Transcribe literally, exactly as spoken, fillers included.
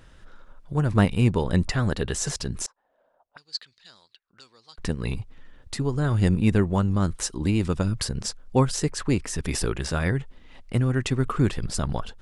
one of my able and talented assistants, I was compelled, though reluctantly, to allow him either one month's leave of absence or six weeks if he so desired, in order to recruit him somewhat.